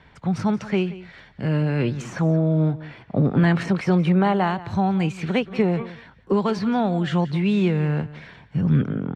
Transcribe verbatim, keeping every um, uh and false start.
concentrés. Euh, ils sont, on a l'impression qu'ils ont du mal à apprendre. Et c'est vrai que, heureusement, aujourd'hui, euh, on,